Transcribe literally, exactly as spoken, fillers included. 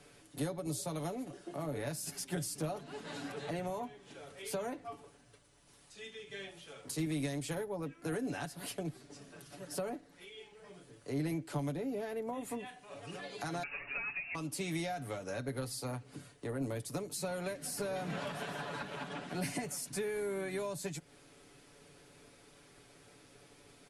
Gilbert and Sullivan. Oh, yes, that's a good start. Any more? Sorry? T V game show. T V game show? Well, they're, they're in that. I can... Sorry? Ealing Comedy. Ealing Comedy, yeah, any more from... And a on T V advert there, because uh, you're in most of them. So let's... Um, let's do your situation.